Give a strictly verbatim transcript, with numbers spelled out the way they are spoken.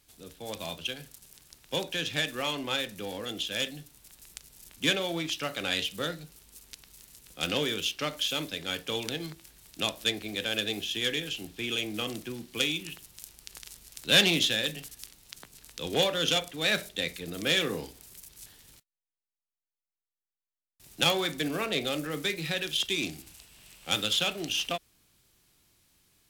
the fourth officer, poked his head round my door and said, "Do you know we've struck an iceberg?" "I know you've struck something," I told him, not thinking it anything serious and feeling none too pleased. Then he said, "The water's up to F deck in the mailroom." Now we've been running under a big head of steam, and the sudden stop